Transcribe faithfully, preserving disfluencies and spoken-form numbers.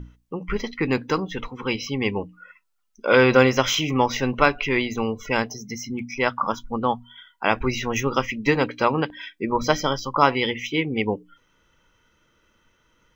Donc peut-être que Nocturne se trouverait ici, mais bon. Euh, dans les archives, ils mentionnent pas qu'ils ont fait un test d'essai nucléaire correspondant à la position géographique de Nocturne. Mais bon, ça, ça reste encore à vérifier, mais bon.